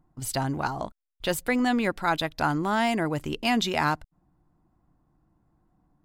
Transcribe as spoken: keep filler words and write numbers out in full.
done well. Just bring them your project online or with the Angie app.